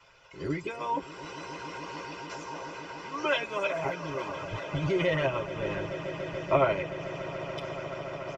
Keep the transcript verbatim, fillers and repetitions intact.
Here we go. Mega Android. Yeah, man. All right.